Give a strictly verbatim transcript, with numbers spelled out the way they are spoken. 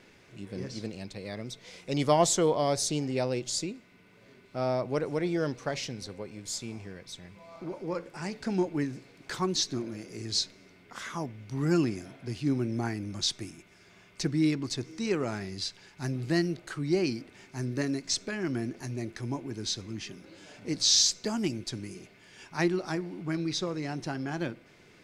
even yes. even anti-atoms. And you've also uh, seen the L H C. Uh, what, what are your impressions of what you've seen here at CERN? What, what I come up with constantly is how brilliant the human mind must be to be able to theorize and then create and then experiment and then come up with a solution. It's stunning to me. I, I, when we saw the antimatter